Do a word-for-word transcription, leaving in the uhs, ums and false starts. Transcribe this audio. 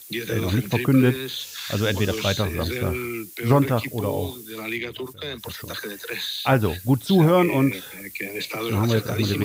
äh, noch nicht verkündet. Also entweder Freitag, Samstag, Sonntag oder auch. Also gut zuhören und dann haben wir jetzt